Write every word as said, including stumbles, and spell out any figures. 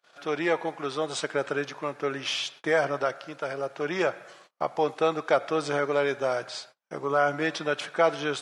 A conclusão da Secretaria de Controle Externo da quinta relatoria, apontando catorze irregularidades. Regularmente notificado, o gestor